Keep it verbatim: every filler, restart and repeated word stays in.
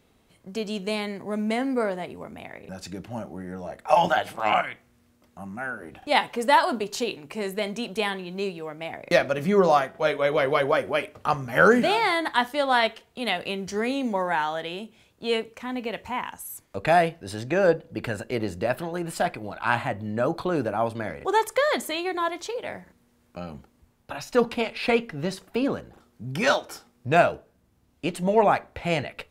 did you then remember that you were married? That's a good point where you're like, oh, that's right, I'm married. Yeah, because that would be cheating, because then deep down you knew you were married. Yeah, but if you were like, wait, wait, wait, wait, wait, wait, I'm married? Then I feel like, you know, in dream morality, you kind of get a pass. Okay, this is good, because it is definitely the second one. I had no clue that I was married. Well, that's good. See, you're not a cheater. Boom. But I still can't shake this feeling. Guilt. No, it's more like panic.